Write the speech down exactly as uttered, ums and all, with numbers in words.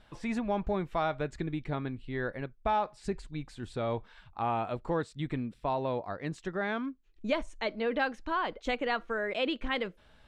Season one point five, that's going to be coming here in about six weeks or so. Uh, of course, you can follow our Instagram. Yes, at No Dogs Pod. Check it out for any kind of